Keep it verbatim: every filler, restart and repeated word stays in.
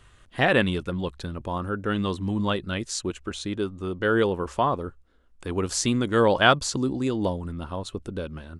Had any of them looked in upon her during those moonlight nights which preceded the burial of her father, they would have seen the girl absolutely alone in the house with the dead man.